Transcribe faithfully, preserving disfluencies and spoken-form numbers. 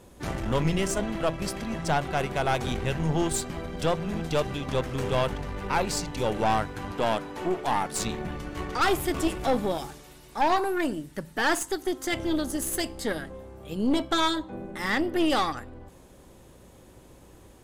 Nomination र विस्तृत जानकारीका लागि हेर्नुहोस् W W W dot ICT award dot ORG. ICT Award, honoring the best of the technology sector in Nepal and beyond.